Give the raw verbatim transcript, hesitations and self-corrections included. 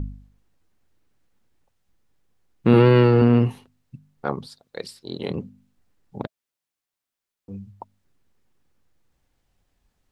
Mm, vamos a ver si yo...